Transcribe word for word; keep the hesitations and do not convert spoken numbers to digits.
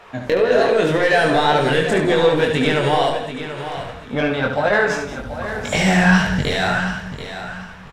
It was, it was right on bottom, and it took me a little bit to get him up. You gonna need a pliers? Yeah, yeah.